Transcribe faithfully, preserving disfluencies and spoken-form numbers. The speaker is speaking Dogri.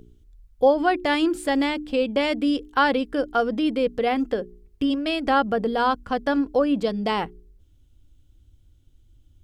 ओवरटाइम सनै खेढै दी हर इक अवधि दे परैंत्त टीमें दा बदलाऽ खत्म होई जंदा ऐ।